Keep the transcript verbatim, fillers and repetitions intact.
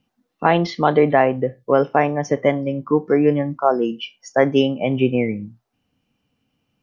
Fine's mother died while Fine was attending Cooper Union College studying engineering.